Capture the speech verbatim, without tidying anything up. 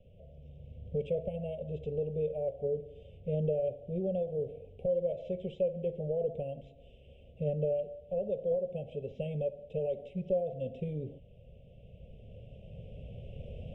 which I find that just a little bit awkward. And uh, we went over probably about six or seven different water pumps, and uh, all the water pumps are the same up till like two thousand two.